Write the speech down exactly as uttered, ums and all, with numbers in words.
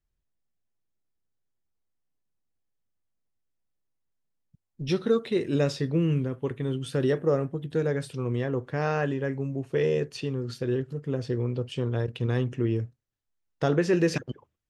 Yo creo que la segunda, porque nos gustaría probar un poquito de la gastronomía local, ir a algún buffet, sí, nos gustaría, yo creo que la segunda opción, la de que nada incluido. Tal vez el desayuno.